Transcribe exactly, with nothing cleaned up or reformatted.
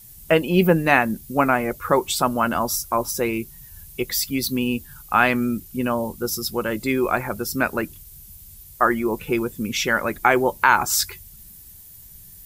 And even then, when I approach someone else, I'll say, excuse me, I'm, you know, this is what I do. I have this met, like, are you okay with me sharing? Like, I will ask.